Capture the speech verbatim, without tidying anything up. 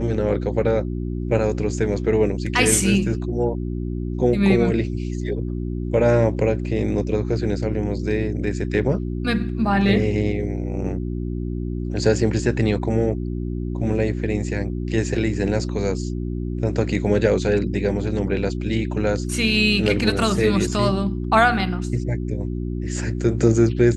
también abarca para, para otros temas, pero bueno, si Ay, quieres, este es sí, como, como, dime, como el dime. inicio para, para que en otras ocasiones hablemos de, de ese tema. Me, vale. Em, o sea, siempre se ha tenido como, como la diferencia en que se le dicen las cosas, tanto aquí como allá, o sea, el- digamos el nombre de las películas, Sí, en que aquí lo algunas traducimos series, ¿sí? todo. Ahora menos. Exacto, exacto. Entonces, pues,